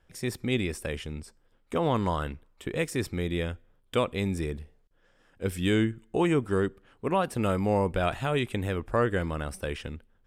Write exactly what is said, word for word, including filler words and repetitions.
Access media stations, go online to access media dot n z. If you or your group would like to know more about how you can have a program on our station,